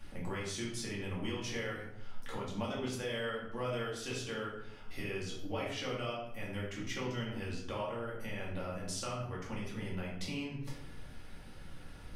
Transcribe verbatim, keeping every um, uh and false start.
in a gray suit sitting in a wheelchair. Cohen's mother was there, brother, sister, his wife showed up, and their two children, his daughter and, uh, and son, who are twenty-three and nineteen.